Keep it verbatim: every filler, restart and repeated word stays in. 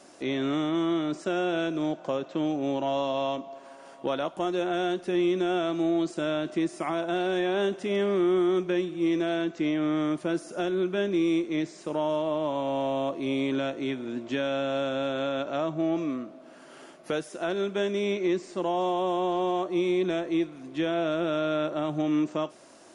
الإنسان قتورا ولقد آتينا موسى تسع آيات بينات فاسأل بني إسرائيل إذ جاءهم فاسأل بني إسرائيل إذ جاءهم فقال